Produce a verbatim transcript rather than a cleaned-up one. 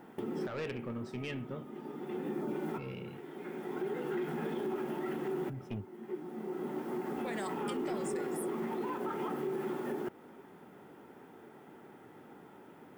saber, el conocimiento. Eh, en fin. Bueno, entonces